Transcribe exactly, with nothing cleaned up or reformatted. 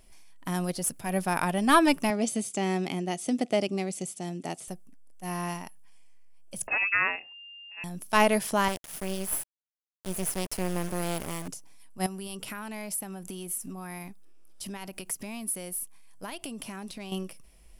um, which is a part of our autonomic nervous system, and that sympathetic nervous system, that's the that it's um, fight or flight, freeze, easiest way to remember it. And when we encounter some of these more traumatic experiences, like encountering